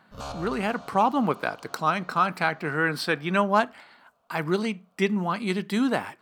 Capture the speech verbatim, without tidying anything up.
really had a problem with that. The client contacted her and said, you know what? I really didn't want you to do that.